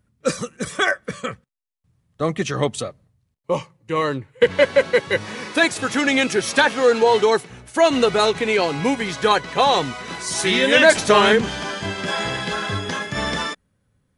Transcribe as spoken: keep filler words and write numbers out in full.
Don't get your hopes up. Oh, darn. Thanks for tuning in to Statler and Waldorf from the balcony on movies dot com. See you next time.